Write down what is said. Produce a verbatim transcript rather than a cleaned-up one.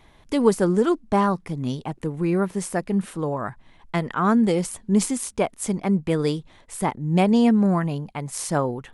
There was a little balcony at the rear of the second floor, and on this Missus Stetson and Billy sat many a morning and sewed.